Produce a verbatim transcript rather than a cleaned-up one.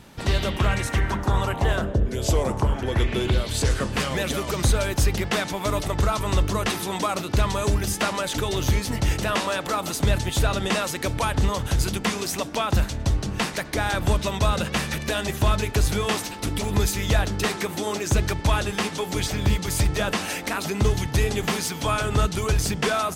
Братский поклон, родня. Мне сорок вам благодаря, всех обнял. Между Комсой и ЦКП поворот направо напротив ломбарда. Там моя улица, там моя школа жизни. Там моя правда, смерть мечтала меня закопать, но затупилась лопата. Такая вот ламбада, это не фабрика звезд. Тут трудно сиять, те, кого не закопали, либо вышли, либо сидят. Каждый новый день я вызываю на дуэль себя.